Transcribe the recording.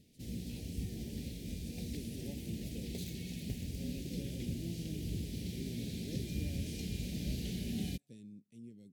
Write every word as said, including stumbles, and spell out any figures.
And you have a